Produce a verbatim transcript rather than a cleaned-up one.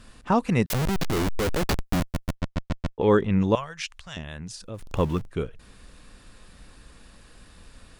How can it or enlarged plans of public good?